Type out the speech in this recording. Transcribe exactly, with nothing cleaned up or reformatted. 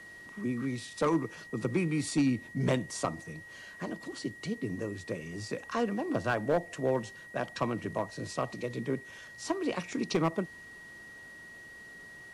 We, we showed that the B B C meant something. And, of course, it did in those days. I remember as I walked towards that commentary box and started to get into it, somebody actually came up and